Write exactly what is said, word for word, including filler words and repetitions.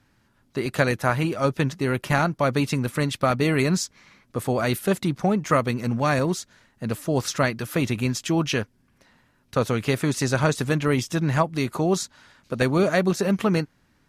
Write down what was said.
The Ikaletahi opened their account by beating the French Barbarians before a fifty-point drubbing in Wales and a fourth straight defeat against Georgia. Totoikefu says a host of injuries didn't help their cause, but they were able to implement